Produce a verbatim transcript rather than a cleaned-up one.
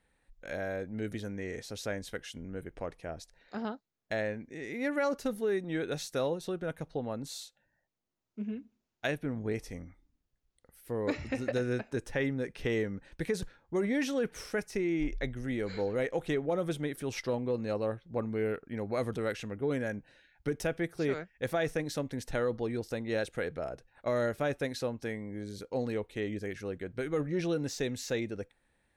uh, movies on the Ace, a science fiction movie podcast. Uh-huh. And you're relatively new at this still. It's only been a couple of months. Mm-hmm. I've been waiting for the, the the time that came, because we're usually pretty agreeable, right? Okay, one of us might feel stronger than the other when we're, you know, whatever direction we're going in. But typically, sure. if I think something's terrible, you'll think, yeah, it's pretty bad. Or if I think something is only okay, you think it's really good. But we're usually on the same side of the